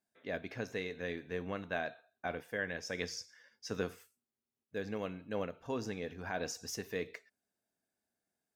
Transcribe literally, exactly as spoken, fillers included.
Yeah, because they they they wanted that out of fairness, I guess. So the there's no one no one opposing it who had a specific